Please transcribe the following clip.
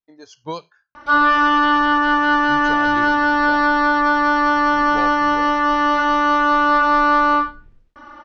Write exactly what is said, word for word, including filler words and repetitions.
in this book. You try doing it.